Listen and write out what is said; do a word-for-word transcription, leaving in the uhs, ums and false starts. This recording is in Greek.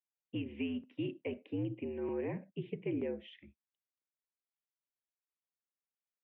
Η δίκη εκείνη την ώρα είχε τελειώσει.